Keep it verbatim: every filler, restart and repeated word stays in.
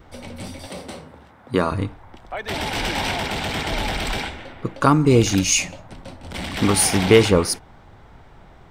Jaj. Kam bežiš? Bo si bežal.